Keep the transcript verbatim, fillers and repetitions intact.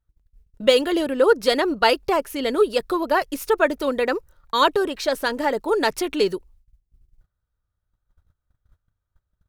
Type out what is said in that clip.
బెంగళూరులో జనం బైక్ టాక్సీలను ఎక్కువగా ఇష్టపడుతూండడం ఆటో రిక్షా సంఘాలకు నచ్చట్లేదు.